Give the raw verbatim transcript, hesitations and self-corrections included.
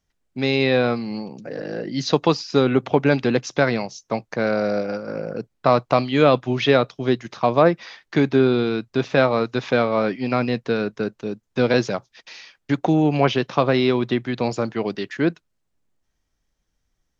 mais euh, euh, il s'oppose le problème de l'expérience. Donc, euh, t'as, t'as mieux à bouger, à trouver du travail que de, de faire, de faire une année de, de, de, de réserve. Du coup, moi, j'ai travaillé au début dans un bureau d'études.